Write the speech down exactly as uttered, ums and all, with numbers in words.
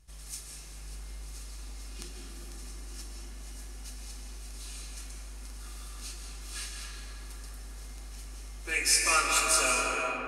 Big sponge zone.